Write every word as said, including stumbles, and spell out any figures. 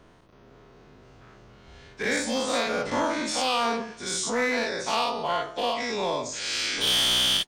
This was like the perfect time to scream at the top of my fucking lungs.